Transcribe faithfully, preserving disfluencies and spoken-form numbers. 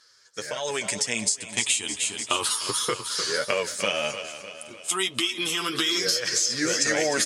The following contains depiction of, of uh, three beaten human beings. Yeah. You, you right. will